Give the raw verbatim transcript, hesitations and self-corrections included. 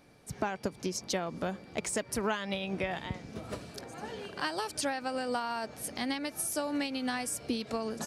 It's part of this job, uh, except running. Uh, and I love travel a lot, and I met so many nice people.